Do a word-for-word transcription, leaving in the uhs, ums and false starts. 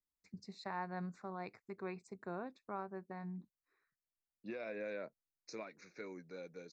to share them for like the greater good rather than, Yeah, yeah, yeah. To like fulfill the the